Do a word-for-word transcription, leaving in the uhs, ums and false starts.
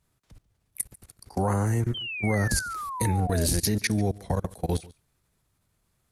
Grime, rust, and residual particles